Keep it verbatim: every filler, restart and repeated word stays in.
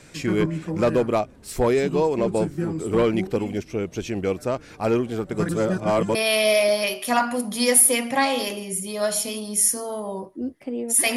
siły dla dobra swojego, no bo rolnik to również przedsiębiorca, ale również dla tego, co... É, que ela podia ser para eles, e eu achei isso incrível.